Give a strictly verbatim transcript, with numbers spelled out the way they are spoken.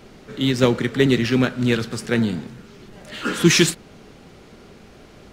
и за укрепление режима нераспространения. Существует